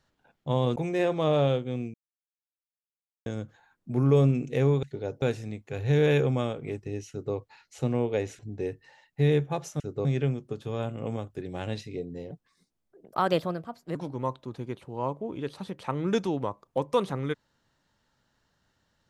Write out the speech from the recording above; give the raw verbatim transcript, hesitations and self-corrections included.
어, 국내 음악은 물론 애호가 같다 하시니까 해외 음악에 대해서도 선호가 있는데 해외 팝송도 이런 것도 좋아하는 음악들이 많으시겠네요. 아, 네, 저는 팝, 외국 음악도 되게 좋아하고, 이제 사실 장르도 막 어떤 장르